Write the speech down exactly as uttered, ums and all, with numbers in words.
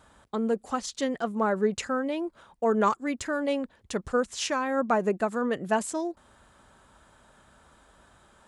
On the question of my returning or not returning to Perthshire by the government vessel,